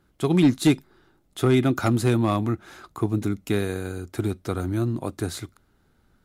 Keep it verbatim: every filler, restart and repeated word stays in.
조금 일찍 저희 이런 감사의 마음을 그분들께 드렸더라면 어땠을까?